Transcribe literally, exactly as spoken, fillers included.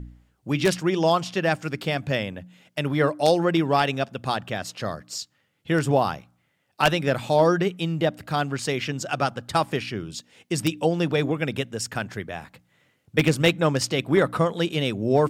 We just relaunched it after the campaign, and we are already riding up the podcast charts. Here's why. I think that hard, in-depth conversations about the tough issues is the only way we're going to get this country back. Because make no mistake, we are currently in a war